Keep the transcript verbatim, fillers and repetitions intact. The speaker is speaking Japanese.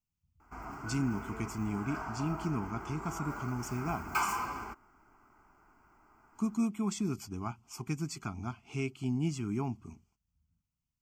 腎の虚血により腎機能が低下する可能性があります。腹腔鏡手術では、阻血時間が平均にじゅうよんぷん。